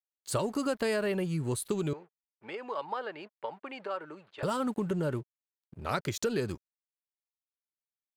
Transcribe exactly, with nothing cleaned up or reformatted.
చౌకగా తయారైన ఈ వస్తువును మేము అమ్మాలని పంపిణీదారులు ఎలా అనుకుంటున్నారు? నాకిష్టం లేదు.